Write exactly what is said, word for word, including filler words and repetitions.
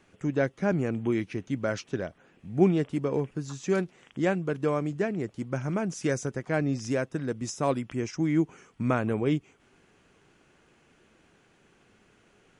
تودا کامیان بۆ یەکێتی باشترە، بوونیەتی بە ئۆپۆزیسیۆن یان بەردەوامیدانیەتی بە هەمان سیاسەتەکانی زیاتر لە بیست ساڵی پێشووی و مانەوەی